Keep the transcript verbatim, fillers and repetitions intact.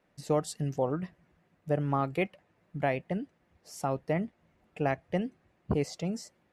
Resorts involved were Margate, Brighton, Southend, Clacton, Hastings.